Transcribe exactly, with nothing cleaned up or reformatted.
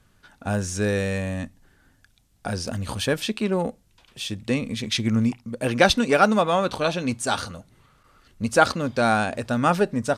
אז, אז אני חושב שכאילו, שדי, שכאילו, הרגשנו, ירדנו מהבמה בתחושה של ניצחנו. ניצחנו את, ה, את המוות, ניצחנו